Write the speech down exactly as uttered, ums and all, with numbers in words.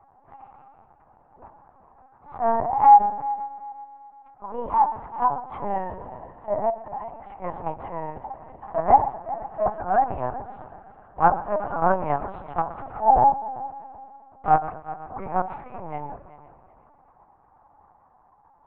we have come to, uh, excuse me, to First Thessalonians, one Thessalonians chapter four. Uh, we have seen in